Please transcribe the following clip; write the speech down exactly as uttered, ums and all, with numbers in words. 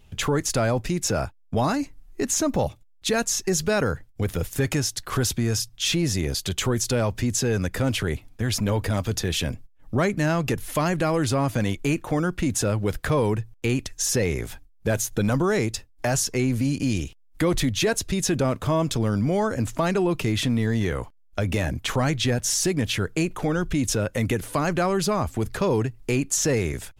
Detroit-style pizza. Why? It's simple. Jets is better. With the thickest, crispiest, cheesiest Detroit-style pizza in the country, there's no competition. Right now, get five dollars off any eight-corner pizza with code eight save. That's the number eight, S A V E. Go to jets pizza dot com to learn more and find a location near you. Again, try Jet's signature eight-corner pizza and get five dollars off with code eight save.